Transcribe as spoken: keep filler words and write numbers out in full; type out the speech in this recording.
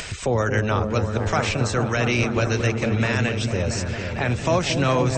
for it or not, whether the Prussians are ready, whether they can manage this. And Foch knows